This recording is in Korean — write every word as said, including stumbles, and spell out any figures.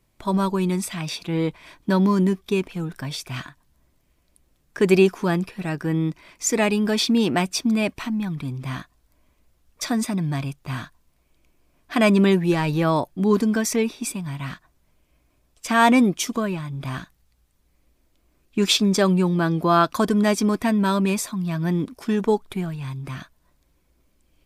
범하고 있는 사실을 너무 늦게 배울 것이다. 그들이 구한 쾌락은 쓰라린 것임이 마침내 판명된다. 천사는 말했다. 하나님을 위하여 모든 것을 희생하라. 자아는 죽어야 한다. 육신적 욕망과 거듭나지 못한 마음의 성향은 굴복되어야 한다.